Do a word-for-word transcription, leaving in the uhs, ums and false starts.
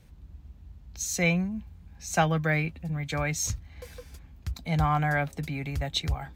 sing, celebrate, and rejoice in honor of the beauty that you are.